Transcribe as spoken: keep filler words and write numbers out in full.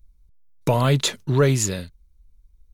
Bite raisin.